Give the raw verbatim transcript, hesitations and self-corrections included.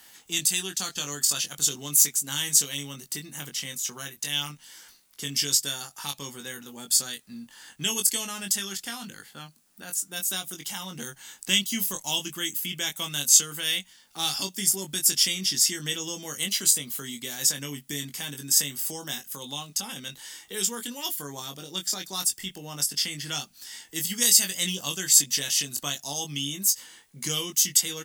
in taylor talk dot org slash episode one sixty-nine, so anyone that didn't have a chance to write it down can just uh, hop over there to the website and know what's going on in Taylor's calendar. So that's that's that for the calendar. Thank you for all the great feedback on that survey. Uh, hope these little bits of changes here made it a little more interesting for you guys. I know we've been kind of in the same format for a long time, and it was working well for a while, but it looks like lots of people want us to change it up. If you guys have any other suggestions, by all means, go to taylor